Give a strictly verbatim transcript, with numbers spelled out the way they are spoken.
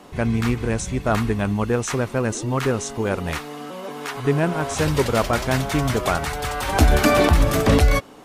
kan mini dress hitam dengan model sleeveless model square neck. Dengan aksen beberapa kancing depan.